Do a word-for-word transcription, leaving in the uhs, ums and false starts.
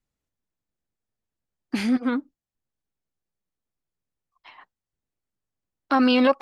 A mí lo